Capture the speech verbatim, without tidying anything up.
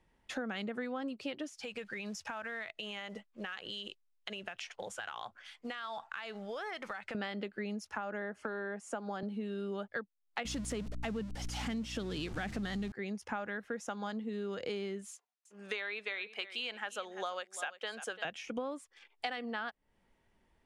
to remind everyone, you can't just take a greens powder and not eat any vegetables at all. Now, I would recommend a greens powder for someone who, or I should say, I would potentially recommend a greens powder for someone who is very, very picky and has a low acceptance of vegetables. And I'm not